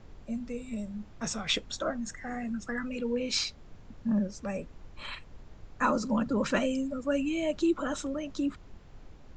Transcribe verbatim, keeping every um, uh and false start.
And then I saw a ship star in the sky, and I was like, I made a wish. And it was like, I was going through a phase. I was like, yeah, keep hustling, keep